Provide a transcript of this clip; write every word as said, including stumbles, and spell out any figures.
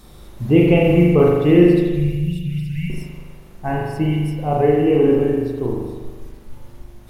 They can be purchased in most nurseries, and seeds are readily available in stores.